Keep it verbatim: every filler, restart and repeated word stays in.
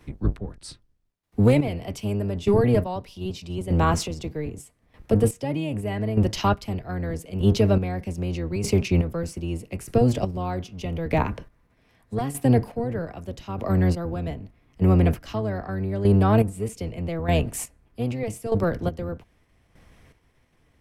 reports. Women attain the majority of all P H Ds and master's degrees, but the study examining the top ten earners in each of America's major research universities exposed a large gender gap. Less than a quarter of the top earners are women, and women of color are nearly non-existent in their ranks. Andrea Silbert led the report.